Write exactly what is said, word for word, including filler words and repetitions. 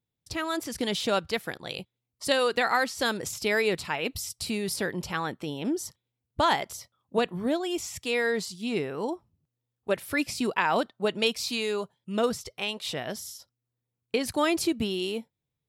talents is going to show up differently. So there are some stereotypes to certain talent themes, but what really scares you, what freaks you out, what makes you most anxious is going to be